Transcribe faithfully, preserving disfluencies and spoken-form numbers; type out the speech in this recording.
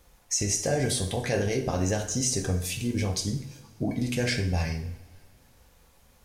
Ces stages sont encadrés par des artistes comme Philippe Gentil ou Ilka Schönbein.